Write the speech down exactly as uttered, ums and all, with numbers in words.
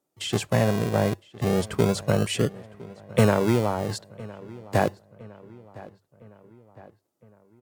just randomly, right? And he was tweeting some random shit. And I realized that